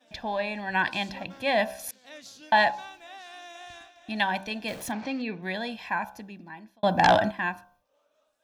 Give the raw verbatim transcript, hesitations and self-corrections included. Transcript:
toy and we're not anti-gifts, but you know, I think it's something you really have to be mindful about and have